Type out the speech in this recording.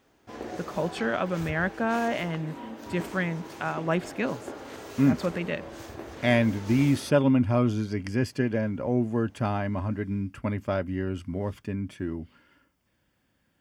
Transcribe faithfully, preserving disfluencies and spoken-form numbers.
The culture of America and different uh, life skills. Mm. That's what they did. And these settlement houses existed, and over time, one hundred twenty-five years, morphed into